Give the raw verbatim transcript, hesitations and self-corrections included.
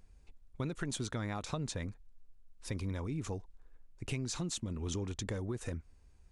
When the prince was going out hunting, thinking no evil, the king's huntsman was ordered to go with him.